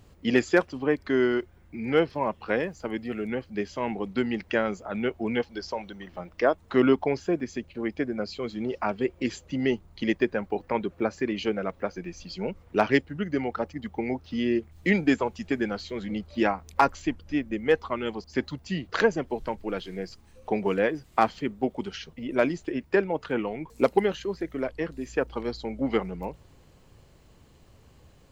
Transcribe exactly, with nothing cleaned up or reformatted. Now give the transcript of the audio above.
Il est certes vrai que neuf ans après, ça veut dire le neuf décembre deux mille quinze au neuf décembre deux mille vingt-quatre, que le Conseil de sécurité des Nations Unies avait estimé qu'il était important de placer les jeunes à la place des décisions. La République démocratique du Congo, qui est une des entités des Nations Unies qui a accepté de mettre en œuvre cet outil très important pour la jeunesse congolaise, a fait beaucoup de choses. La liste est tellement très longue. La première chose, c'est que la R D C, à travers son gouvernement,